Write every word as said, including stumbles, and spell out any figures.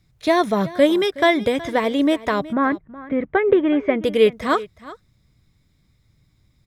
क्या वाकई में कल डेथ वैली में तापमान तिरपन डिग्री सेंटीग्रेड था?